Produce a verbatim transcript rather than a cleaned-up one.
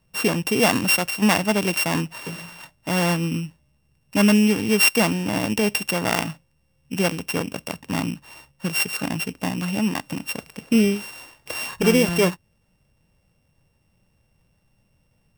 sjunkit igen. Så att för mig var det liksom um, ja, men just den, det tycker jag var väldigt jobbigt att man höll sig från sitt barn där hemma på något sätt. Mm. Och det vet jag